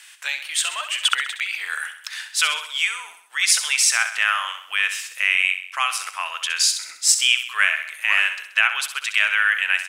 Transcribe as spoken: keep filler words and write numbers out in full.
Thank you so much. It's great to be here. So you recently sat down with a Protestant apologist, mm-hmm. Steve Gregg, right. and that was put together in, I